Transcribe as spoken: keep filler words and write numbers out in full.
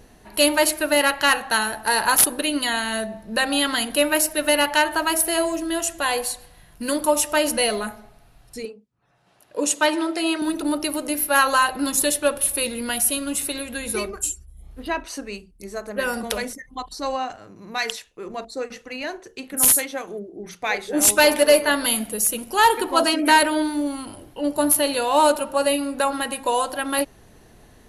Quem vai escrever a carta, a, a sobrinha da minha mãe, quem vai escrever a carta vai ser os meus pais, nunca os pais dela. Sim. Os pais não têm muito motivo de falar nos seus próprios filhos, mas sim nos filhos dos Sim, outros. já percebi, exatamente. Pronto. Convém ser uma pessoa mais, uma pessoa experiente e que não seja o- os pais, Os os pais outros diretamente, sim. Claro que que podem consigam. dar um, um conselho ou outro, podem dar uma dica ou outra, mas